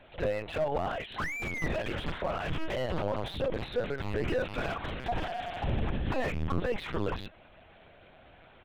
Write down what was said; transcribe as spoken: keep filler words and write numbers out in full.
Staying so wise. Daddy's five and one seven seven Big F M. Hey, thanks for listening.